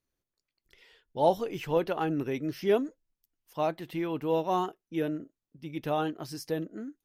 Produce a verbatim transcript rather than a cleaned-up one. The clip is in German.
Brauche ich heute einen Regenschirm?, fragte Theodora ihren digitalen Assistenten.